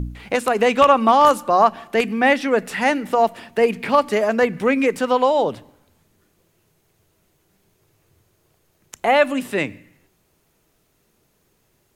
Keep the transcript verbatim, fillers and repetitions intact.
It's like they got a Mars bar, they'd measure a tenth off, they'd cut it, and they'd bring it to the Lord. Everything.